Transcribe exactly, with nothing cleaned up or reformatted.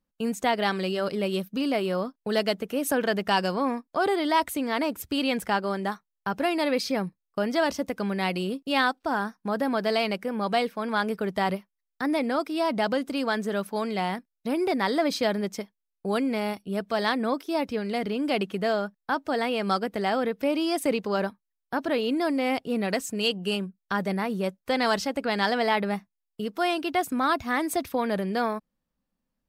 இன்ஸ்டாகிராம்லயோ இல்ல எஃபிலயோ உலகத்துக்கே சொல்றதுக்காகவும் ஒரு ரிலாக்ஸிங்கான எக்ஸ்பீரியன்ஸ்க்காகவும் தான். அப்புறம் இன்னொரு விஷயம், கொஞ்ச வருஷத்துக்கு முன்னாடி என் அப்பா முத முதல்ல எனக்கு மொபைல் போன் வாங்கி கொடுத்தாரு. அந்த Nokia double three one zero போன்ல ரெண்டு நல்ல விஷயம் இருந்துச்சு. ஒன்னு, எப்பெல்லாம் நோக்கியா டியூன்ல ரிங் அடிக்குதோ அப்பெல்லாம் என் முகத்துல ஒரு பெரிய சிரிப்பு வரும். அப்புறம் இன்னொன்னு, என்னோட ஸ்னேக் கேம். அத நான் எத்தனை வருஷத்துக்கு வேணாலும் விளையாடுவேன். இப்போ என்கிட்ட ஸ்மார்ட் ஹேண்ட்செட் போன் இருந்தும்